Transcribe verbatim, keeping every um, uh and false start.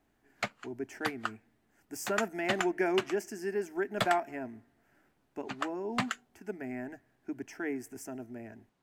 will betray me. The Son of Man will go just as it is written about him. But woe to the man who betrays the Son of Man.